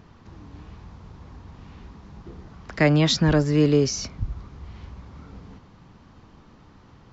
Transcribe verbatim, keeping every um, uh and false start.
конечно развелись